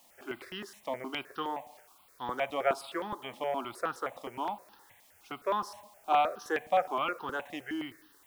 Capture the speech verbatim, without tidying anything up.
le Christ en nous mettant en adoration devant le Saint-Sacrement, je pense à cette parole qu'on attribue